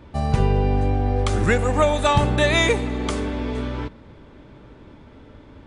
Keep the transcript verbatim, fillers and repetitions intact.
The river rolls all day.